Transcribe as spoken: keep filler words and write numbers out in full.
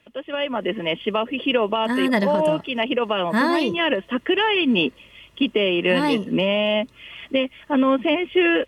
私は今ですね、芝生広場という大きな広場の隣にある桜園に来ているんですね。はい、で、あの先週